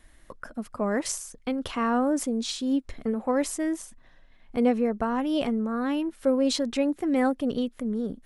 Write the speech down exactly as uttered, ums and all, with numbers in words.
of course, and cows and sheep and horses, and of your body and mine, for we shall drink the milk and eat the meat.